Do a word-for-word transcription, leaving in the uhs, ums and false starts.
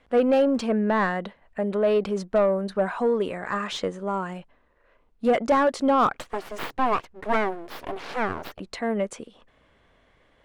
They named him mad, and laid his bones where holier ashes lie. Yet doubt not that his spirit groans and hails eternity.